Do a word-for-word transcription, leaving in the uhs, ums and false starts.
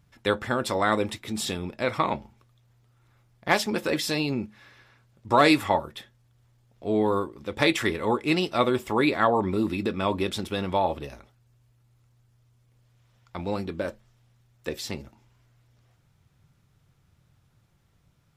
their parents allow them to consume at home. Ask them if they've seen Braveheart or The Patriot or any other three-hour movie that Mel Gibson's been involved in. I'm willing to bet they've seen them.